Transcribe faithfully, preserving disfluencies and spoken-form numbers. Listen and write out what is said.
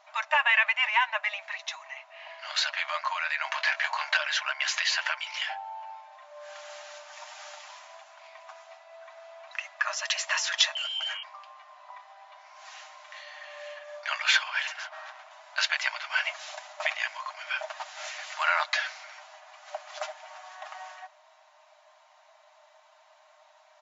Portava era vedere Annabelle in prigione. Non sapevo ancora di non poter più contare sulla mia stessa famiglia. Che cosa ci sta succedendo? Non lo so, Elena. Aspettiamo domani. Vediamo come va. Buonanotte.